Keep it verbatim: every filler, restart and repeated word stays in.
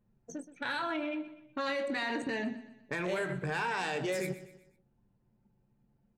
This is Hallie. Hi, it's Madison. And we're back. Yes. To...